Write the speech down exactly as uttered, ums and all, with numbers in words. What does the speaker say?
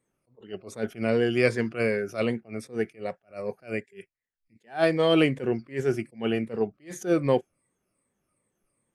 Porque, pues, al final del día siempre salen con eso de que la paradoja de que de que: "Ay, no, le interrumpiste", y como le interrumpiste, no